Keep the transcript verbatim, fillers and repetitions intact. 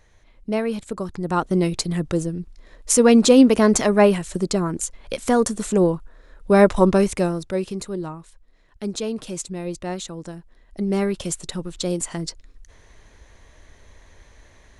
Mary had forgotten about the note in her bosom, so when Jane began to array her for the dance, it fell to the floor, whereupon both girls broke into a laugh, and Jane kissed Mary's bare shoulder, and Mary kissed the top of Jane's head.